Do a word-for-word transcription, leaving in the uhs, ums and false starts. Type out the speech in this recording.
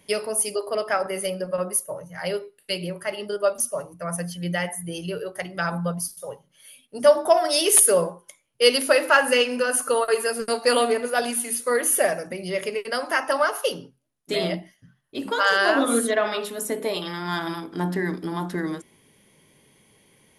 e eu consigo colocar o desenho do Bob Esponja. Aí eu peguei o carimbo do Bob Esponja. Então, as atividades dele, eu carimbava o Bob Esponja. Então, com isso, ele foi fazendo as coisas, ou pelo menos ali se esforçando. Tem dia que ele não tá tão afim, Sim. né? E quantos Mas... alunos geralmente você tem numa, na turma, numa turma?